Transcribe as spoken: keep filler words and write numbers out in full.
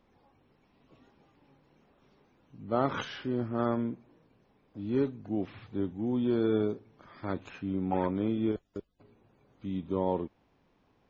بخشی هم یک گفتگوی حکیمانه بیدار